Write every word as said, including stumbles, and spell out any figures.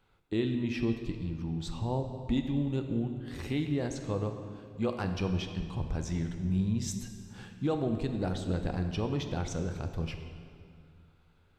علمی شد که این روزها بدون اون خیلی از کارا یا انجامش امکان پذیر نیست یا ممکنه در صورت انجامش درصد خطاش